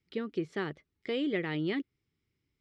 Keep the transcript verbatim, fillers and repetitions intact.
क्योंकि साथ कई लड़ाइयाँ